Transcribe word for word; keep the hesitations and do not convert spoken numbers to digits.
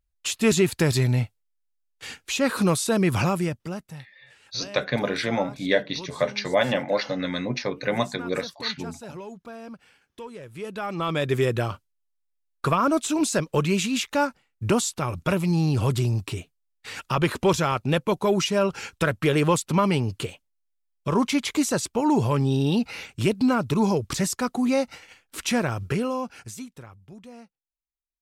Čtyři vteřiny. Všechno se mi v hlavě plete. З таким режимом і якістю харчування можна неминуче отримати виразку шлунку. To je věda na medvěda. K Vánocům jsem od Ježíška dostal první hodinky. Abych pořád nepokoušel trpělivost maminky. Ručičky se spolu honí, jedna druhou přeskakuje, včera bylo, zítra bude...